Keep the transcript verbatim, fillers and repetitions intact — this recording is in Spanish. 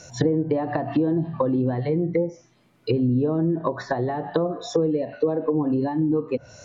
Frente a cationes polivalentes, el ion oxalato suele actuar como ligando que